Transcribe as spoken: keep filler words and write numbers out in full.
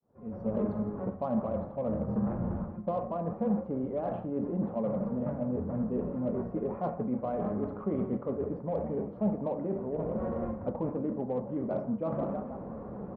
is, uh, is defined by its tolerance. But by necessity, it actually is intolerant, and it, and it, and it, you know, it's, it has to be by its creed, because it's not, if something is not liberal, according to liberal worldview, that's injustice.